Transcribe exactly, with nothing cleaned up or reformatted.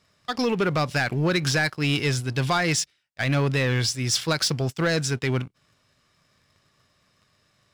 Talk a little bit about that. What exactly is the device? I know there's these flexible threads that they would